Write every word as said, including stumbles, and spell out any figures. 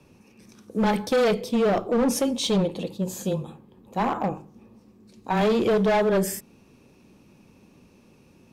Marquei aqui, ó, um centímetro aqui em cima, tá? Ó. Aí, eu dobro assim.